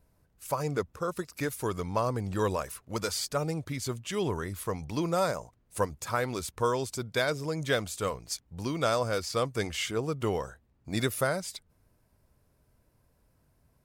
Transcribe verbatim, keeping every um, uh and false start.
Find the perfect gift for the mom in your life with a stunning piece of jewelry from Blue Nile. From timeless pearls to dazzling gemstones, Blue Nile has something she'll adore. Need it fast?